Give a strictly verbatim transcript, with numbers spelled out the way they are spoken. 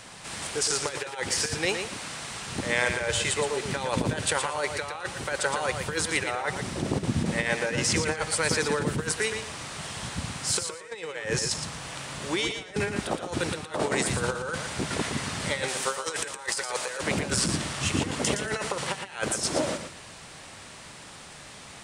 This is my dog Sydney, and uh, she's what we call a fetchaholic dog, fetchaholic frisbee dog. And uh, you see what happens when I say the word frisbee? So anyways, we ended up developing dog booties for her and for other dogs out there because she kept tearing up her pads.